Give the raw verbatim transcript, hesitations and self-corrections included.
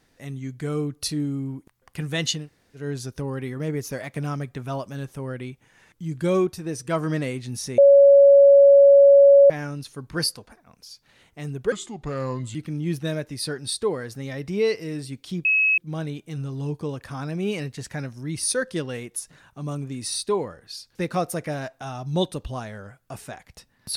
and you go to Convention Visitors Authority, or maybe it's their Economic Development Authority. You go to this government agency, pounds for Bristol pounds. And the Bristol pounds, you can use them at these certain stores. And the idea is you keep money in the local economy and it just kind of recirculates among these stores. They call it like a, a multiplier effect. So